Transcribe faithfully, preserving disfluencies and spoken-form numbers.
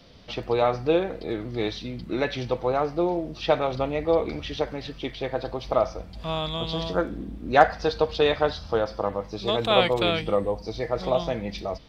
się pojazdy, wiesz, i lecisz do pojazdu, wsiadasz do niego i musisz jak najszybciej przejechać jakąś trasę. A, no, Oczywiście, no. jak chcesz to przejechać, twoja sprawa. Chcesz jechać no tak, drogą, tak. jedź drogą. Chcesz jechać no. lasem, jedź lasem.